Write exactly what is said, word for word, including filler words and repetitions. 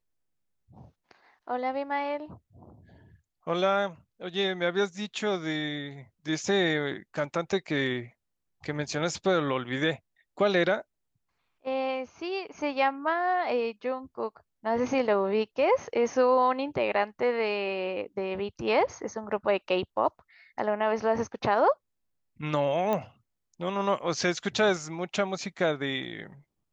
Hola, Abimael. Hola, oye, me habías dicho de, de ese cantante que, que mencionaste, pero lo olvidé. ¿Cuál era? Eh, sí, se llama eh, Jungkook. No sé si lo ubiques. Es un integrante de, de B T S. Es un grupo de K-pop. ¿Alguna vez lo has escuchado? No, no, no, no. O sea, escuchas mucha música de,